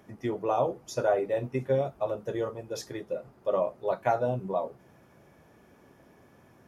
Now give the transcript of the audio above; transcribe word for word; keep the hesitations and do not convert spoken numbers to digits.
L'additiu blau serà idèntica a l'anteriorment descrita, però lacada en blau.